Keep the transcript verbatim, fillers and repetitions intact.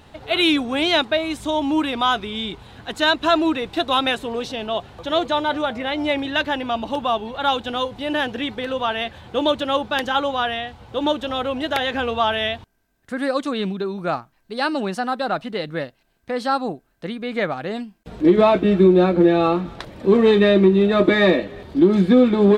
Eddie win and pay so moody madi. A champ moody, Pietwame solution. No, Jano Jana to a denying me Lacanima Hobabu, Araujo, Pian and three Belovare, Domojano Panjalovare, Domojano Midayacalovare. Treasury Ocho Muda Uga, the Yama wins an object of Piet Edward, Peshabu, three big about him. We are Pidumia, Urine, Minino Bay, Luzu.